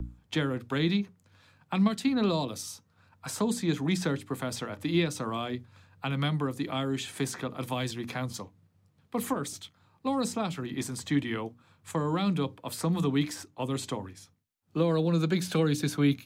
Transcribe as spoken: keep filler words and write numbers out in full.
Gerard Brady, and Martina Lawless, Associate Research Professor at the E S R I and a member of the Irish Fiscal Advisory Council. But first, Laura Slattery is in studio for a roundup of some of the week's other stories. Laura, one of the big stories this week